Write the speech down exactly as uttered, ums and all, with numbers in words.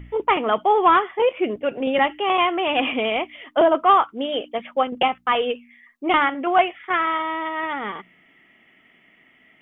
ต้องแต่งแล้วปะวะเฮ้ยถึงจุดนี้แล้วแกแหมเออแล้วก็นี่จะชวนแกไปงานด้วยค่ะ